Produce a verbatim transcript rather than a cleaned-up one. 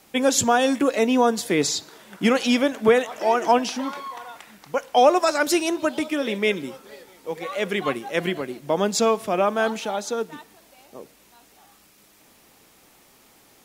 bring a smile to anyone's face. You know, even when on, on shoot, but all of us, I'm saying in particularly, mainly. Okay, everybody, everybody. Baman sir, Farah ma'am, Shah sir.